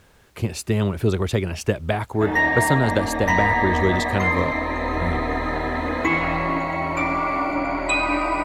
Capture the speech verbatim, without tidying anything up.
Can't stand when it feels like we're taking a step backward, but sometimes that step backward is really just kind of a